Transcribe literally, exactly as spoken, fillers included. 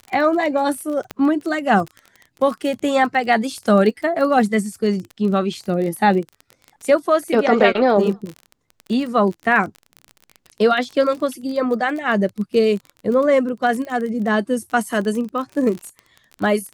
é um negócio muito legal. Porque tem a pegada histórica. Eu gosto dessas coisas que envolvem história, sabe? Se eu fosse eu viajar no tempo e voltar, eu acho que eu não conseguiria mudar nada, porque eu não lembro quase nada de datas passadas importantes. Mas